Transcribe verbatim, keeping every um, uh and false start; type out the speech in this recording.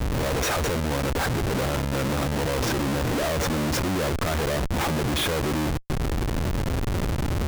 وأسعد عنوان تحدث الآن مع مراسلنا في العاصمة المصرية القاهرة محمد الشاذلي.